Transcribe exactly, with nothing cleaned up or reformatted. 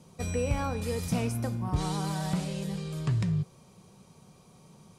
The bill, you taste the wine.